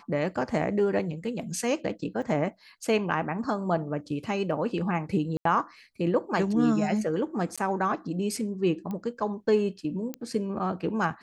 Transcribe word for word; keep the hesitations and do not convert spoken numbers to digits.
để có thể đưa ra những cái nhận xét để chị có thể xem lại bản thân mình và chị thay đổi, chị hoàn thiện gì đó. Thì lúc mà Đúng chị giả rồi. sử lúc mà sau đó chị đi xin việc ở một cái công ty, chị muốn xin uh, kiểu mà